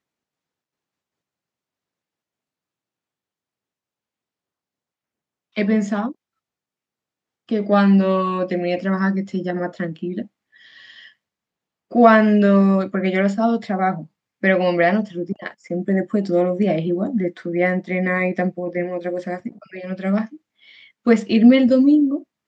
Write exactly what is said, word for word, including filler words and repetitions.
He pensado que cuando termine de trabajar, que esté ya más tranquila, cuando porque yo los sábados trabajo, pero como en verdad nuestra rutina siempre después todos los días es igual, de estudiar, entrenar y tampoco tenemos otra cosa que hacer cuando yo no trabaje, pues irme el domingo